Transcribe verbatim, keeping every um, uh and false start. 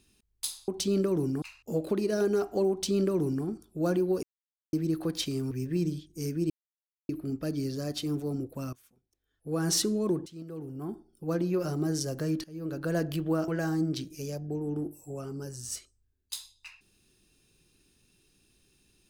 olutindo luno okuliraana olutindo luno waliwo ebiriko kyenvu bibiri ebiri ku mpagi eza kyenvu omukwafu. Wansi w'olutindo luno waliyo amazzi agayitayo nga galagibwa mu langi eya bbululu ow'amazzi.